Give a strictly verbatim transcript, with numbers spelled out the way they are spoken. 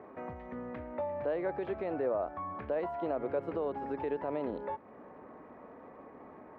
大学受験では大好きな部活動を続けるために